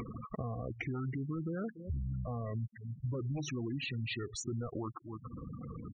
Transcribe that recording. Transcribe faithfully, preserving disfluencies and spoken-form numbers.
uh, caregiver there. Um, but those relationships, the network work